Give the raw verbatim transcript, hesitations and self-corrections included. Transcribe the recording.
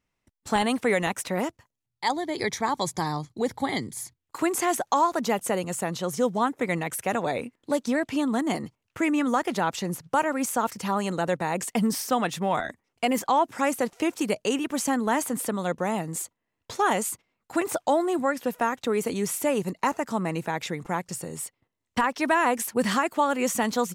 Planning for your next trip? Elevate your travel style with Quince. Quince has all the jet-setting essentials you'll want for your next getaway, like European linen, premium luggage options, buttery soft Italian leather bags, and so much more. And is all priced at fifty to eighty percent less than similar brands. Plus, Quince only works with factories that use safe and ethical manufacturing practices. Pack your bags with high-quality essentials